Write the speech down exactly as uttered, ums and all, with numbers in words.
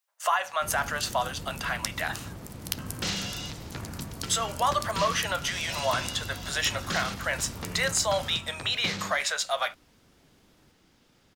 five months after his father's untimely death. So while the promotion of Ju Yun-won to the position of Crown Prince did solve the immediate crisis of a